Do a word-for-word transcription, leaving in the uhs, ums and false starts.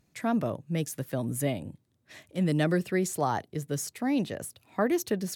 Trumbo makes the film zing. In the number three slot is the strangest, hardest to describe